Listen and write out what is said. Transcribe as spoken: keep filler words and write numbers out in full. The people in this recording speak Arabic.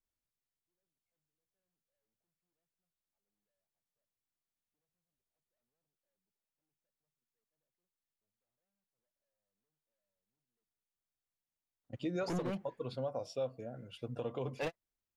في ناس بتحب مثلا آه، يكون في رسمه على ال- على السقف. في ناس مثلا بتحط انوار، آه، بتخلي السقف مثلا زي طبقه كده، وفي ظهرها طبق آه، لون آه، نور ليد. اكيد يا كل اسطى ده بتحط رسومات على السقف، يعني مش للدرجه دي.